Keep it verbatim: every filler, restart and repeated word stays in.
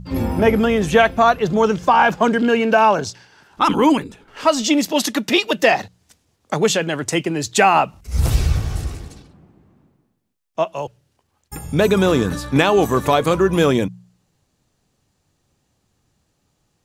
Mega Millions jackpot is more than five hundred million dollars. I'm ruined. How's a genie supposed to compete with that? I wish I'd never taken this job. Uh-oh. Mega Millions, now over five hundred million.